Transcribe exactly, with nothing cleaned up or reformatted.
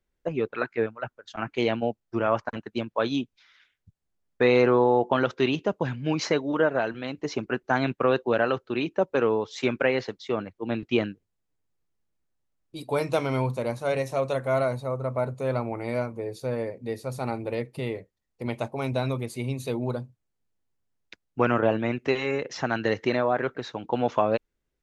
y otra la que vemos las personas que ya hemos durado bastante tiempo allí. Pero con los turistas, pues es muy segura realmente, siempre están en pro de cuidar a los turistas, pero siempre hay excepciones, tú me entiendes. Y cuéntame, me gustaría saber esa otra cara, esa otra parte de la moneda, de ese, de esa San Andrés que, que me estás comentando que sí es insegura. Bueno, realmente San Andrés tiene barrios que son como favelas,